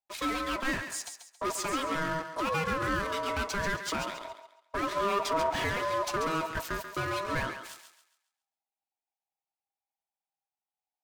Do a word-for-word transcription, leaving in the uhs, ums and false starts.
Feeling your best, or somewhere all around in your mental health journey. We're here to prepare you to live a fulfilling life.